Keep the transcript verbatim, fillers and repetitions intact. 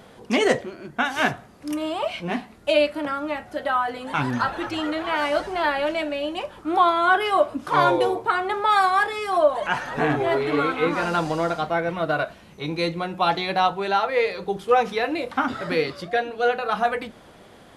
නේද? නේ ඒක නම් ඇත්ත ඩාලින් අපිට ඉන්න නෑයොත් නෑයෝ නෙමෙයිනේ මාරයෝ කණ්ඩ උපන්න මාරයෝ ඒ ගැන නම් මොනවට කතා කරනවද අර එන්ගේජ්මන්ට් පාටි එකට ආපු වෙලාවේ කුක්ස්ුරන් කියන්නේ මේ චිකන් වලට රහ වැටි